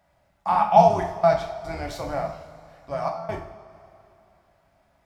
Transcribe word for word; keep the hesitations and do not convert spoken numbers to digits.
I always find Jesus in there somehow. Like, all right.